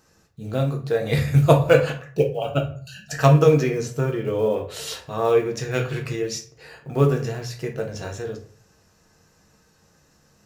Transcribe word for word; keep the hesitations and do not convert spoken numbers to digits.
인간극장에 나와야 될 만한 감동적인 스토리로 아 이거 제가 그렇게 열심 뭐든지 할 수 있겠다는 자세로